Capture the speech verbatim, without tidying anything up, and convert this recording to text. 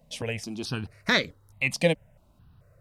release and just said, hey, it's going to